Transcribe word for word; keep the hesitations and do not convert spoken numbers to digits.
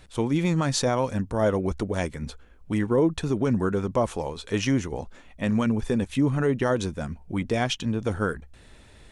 So leaving my saddle and bridle with the wagons, we rode to the windward of the buffaloes, as usual, and when within a few hundred yards of them, we dashed into the herd.